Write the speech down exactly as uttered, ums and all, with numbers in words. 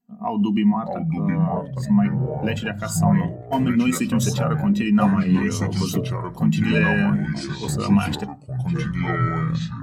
au dubii Marta că să mai pleci de acasă sau nu. Oamenii noi, să zicem, să ceară concedii, n-am mai văzut. Concediile o să mai aștept.